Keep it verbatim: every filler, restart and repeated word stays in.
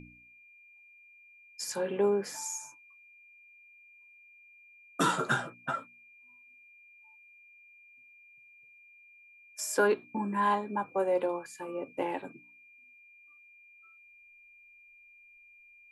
Soy luz. Soy un alma poderosa y eterna.